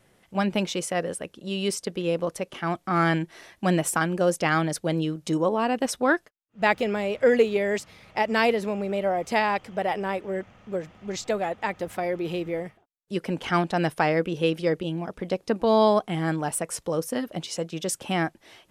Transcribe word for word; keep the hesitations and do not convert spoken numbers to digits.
One thing she said is, like, you used to be able to count on when the sun goes down is when you do a lot of this work. Back in my early years, at night is when we made our attack, but at night we're we're we're still got active fire behavior. You can count on the fire behavior being more predictable and less explosive. And she said you just can't